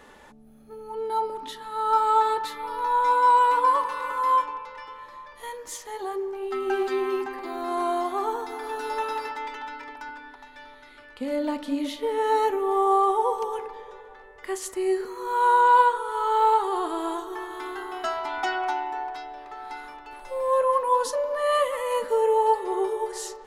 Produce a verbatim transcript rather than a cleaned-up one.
Que la quisieron castigar por unos negros